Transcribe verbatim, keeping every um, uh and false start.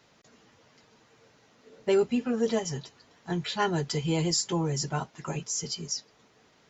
They were people of the desert and clamored to hear his stories about the great cities.